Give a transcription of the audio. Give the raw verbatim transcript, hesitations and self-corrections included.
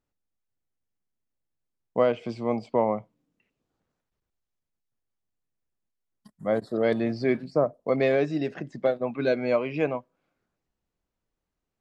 Ouais, je fais souvent du sport, ouais. Ouais, c'est- ouais, les œufs et tout ça. Ouais, mais vas-y, les frites, c'est pas non plus la meilleure hygiène, hein.